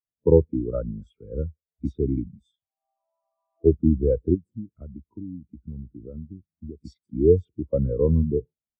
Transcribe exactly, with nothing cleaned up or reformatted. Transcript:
πρώτη ουράνια σφαίρα της Ελλήνης, όπου η Βεατρίκη αντικρούει τη γνώμη του Δάντη για τις σκιές που φανερώνονται